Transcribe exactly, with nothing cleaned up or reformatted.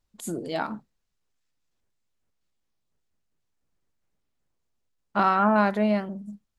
子呀？啊，这样子